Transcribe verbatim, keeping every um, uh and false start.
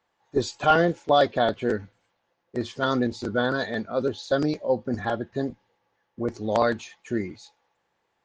This tyrant flycatcher is found in savanna and other semi-open habitat with large trees.